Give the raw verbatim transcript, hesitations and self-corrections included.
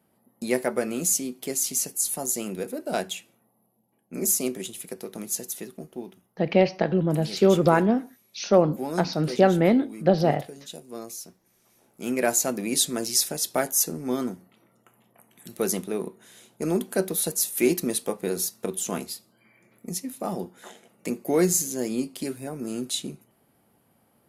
e acaba nem sequer se satisfazendo. É verdade. Nem sempre a gente fica totalmente satisfeito com tudo. D'aquesta aglomeració urbana són essencialment desert. A gente avança. É engraçado isso, mas isso faz parte do ser humano. Por exemplo, eu, eu nunca estou satisfeito com minhas próprias produções. Eu sempre falo, tem coisas aí que eu realmente